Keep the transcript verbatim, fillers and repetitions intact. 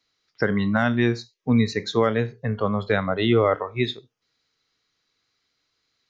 terminales, unisexuales en tonos de amarillo a rojizo.